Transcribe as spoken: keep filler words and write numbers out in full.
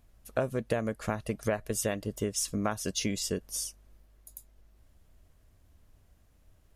other Democratic representatives from Massachusetts.